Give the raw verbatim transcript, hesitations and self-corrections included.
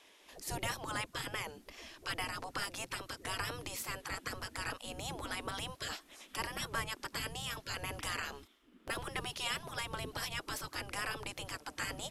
sudah mulai panen. Pada Rabu pagi tambak garam di sentra tambak garam ini mulai melimpah karena banyak petani yang panen garam. Namun demikian, mulai melimpahnya pasokan garam di tingkat petani